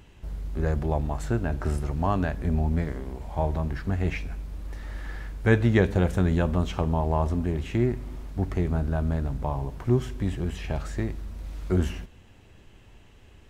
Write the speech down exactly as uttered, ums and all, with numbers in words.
ürək bulanması, nə qızdırma, nə ümumi haldan düşmə, heç nə. Və digər tərəfdən də yaddan çıxarmaq lazım deyil ki, bu peyvəndlənmə ilə bağlı. Plus biz öz şəxsi, öz